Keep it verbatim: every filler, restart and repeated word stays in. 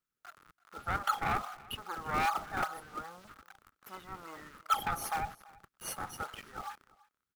vingt-trois Tugoloire Hervé Moon, dix-huit mille trois cents Saint-Satur.